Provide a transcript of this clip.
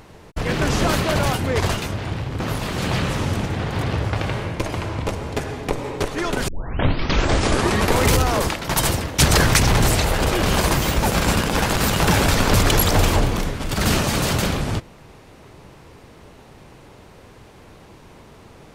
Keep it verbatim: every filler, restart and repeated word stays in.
Get the shotgun off me! Fielder! You're going loud!